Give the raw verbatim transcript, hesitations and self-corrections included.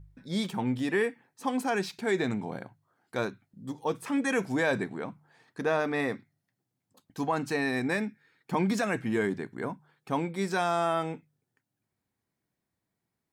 이 경기를 성사를 시켜야 되는 거예요. 그러니까 누, 어, 상대를 구해야 되고요. 그 다음에 두 번째는 경기장을 빌려야 되고요. 경기장